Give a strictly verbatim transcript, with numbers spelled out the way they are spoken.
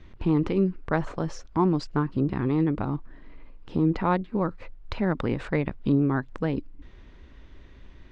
Panting, breathless, almost knocking down Annabelle, came Todd York, terribly afraid of being marked late.